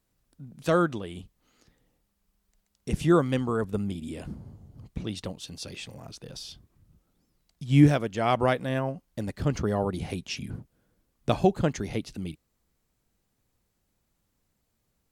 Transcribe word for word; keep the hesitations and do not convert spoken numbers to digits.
thirdly, if you're a member of the media, please don't sensationalize this. You have a job right now, and the country already hates you. The whole country hates the media.